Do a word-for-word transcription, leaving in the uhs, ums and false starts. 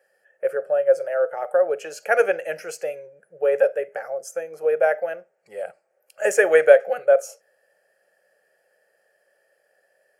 if you're playing as an Aarakocra, which is kind of an interesting way that they balance things way back when. Yeah. I say way back when, that's...